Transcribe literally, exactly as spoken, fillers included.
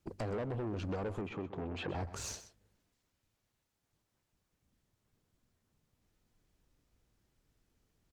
اغلبهم مش بيعرفوا يشوطوا مش العكس.